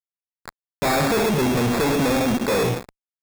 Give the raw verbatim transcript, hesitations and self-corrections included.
I hope we can take more today.